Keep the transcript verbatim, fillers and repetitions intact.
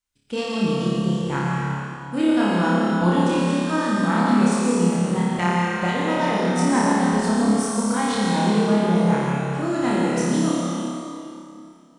剣を握っていた。ウィルガンはモルテック・カーンの兄ですでに亡くなったダルマガルの妻ラナとその息子カイシャに歩み寄られた。兄弟は次の